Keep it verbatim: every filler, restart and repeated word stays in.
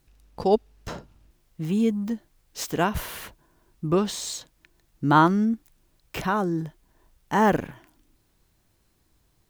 kopp, vidd, straff, buss, man, kall, R